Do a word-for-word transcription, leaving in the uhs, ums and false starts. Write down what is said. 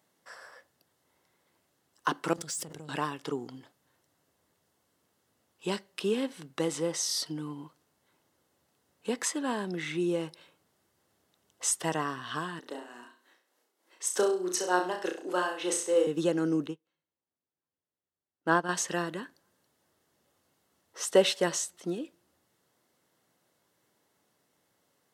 A proto se prohrál trůn. Jak je v bezesnu, jak se vám žije, stará hádá, s tou, co vám na krk uváže své věno nudy. Má vás ráda? Jste šťastní?